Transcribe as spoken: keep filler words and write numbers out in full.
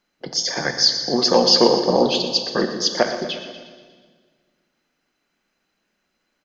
Its tax was also abolished as part of this package.